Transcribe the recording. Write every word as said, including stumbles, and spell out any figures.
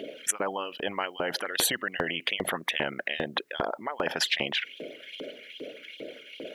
that I love in my life that are super nerdy came from Tim, and uh, my life has changed.